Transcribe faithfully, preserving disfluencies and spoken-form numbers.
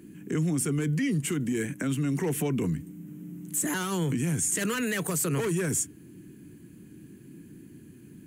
Ehu se me di ntwo de enso me nkrofo do me. Sao. Yes. Se no na ekoso no. Oh yes.